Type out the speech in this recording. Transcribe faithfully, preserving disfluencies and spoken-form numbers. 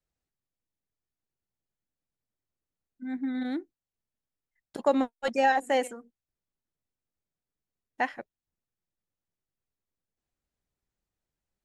Ujú. ¿Tú cómo llevas eso? Ajá.